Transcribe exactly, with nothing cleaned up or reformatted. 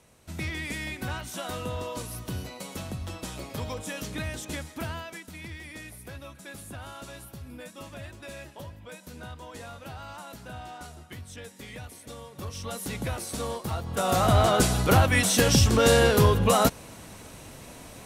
I nažalost, dugo ćeš greške praviti, sve dok te savest ne dovede opet na moja vrata. Biće ti jasno, došla si kasno, a tad pravit ćeš me od plata.